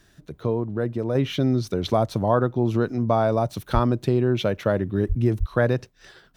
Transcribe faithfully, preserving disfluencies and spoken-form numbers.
the code regulations. There's lots of articles written by lots of commentators. I try to gr- give credit